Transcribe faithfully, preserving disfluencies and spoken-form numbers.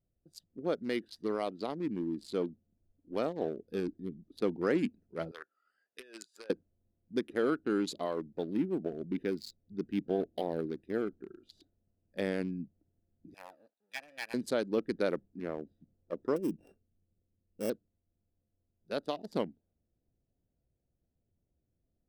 That's what makes the Rob Zombie movies so well, eh, so great rather, is that the characters are believable because the people are the characters. And yeah, getting an inside look at that, ap you know, approach, that that's awesome.